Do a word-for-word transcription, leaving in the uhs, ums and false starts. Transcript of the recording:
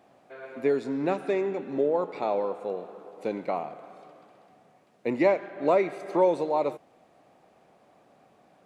There's nothing more powerful than God. And yet, life throws a lot of